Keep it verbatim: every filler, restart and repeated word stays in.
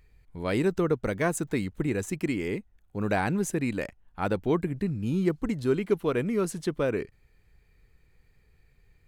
வைரத்தோட பிரகாசத்த இப்படி ரசிக்கிறியே, உன்னோட அனிவர்சரியில அத போட்டுக்கிட்டு நீ எப்படி ஜொலிக்கப் போறன்னு யோசிச்சுப் பாரு.